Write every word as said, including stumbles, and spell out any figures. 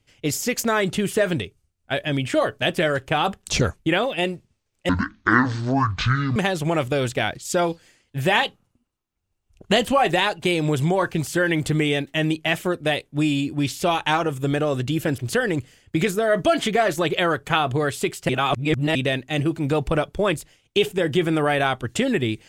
is six nine, two seventy. I, I mean, sure, that's Eric Cobb. Sure. You know, and, and every team has one of those guys. So that that's why that game was more concerning to me, and, and the effort that we, we saw out of the middle of the defense concerning, because there are a bunch of guys like Eric Cobb who are six ten and, and who can go put up points if they're given the right opportunity.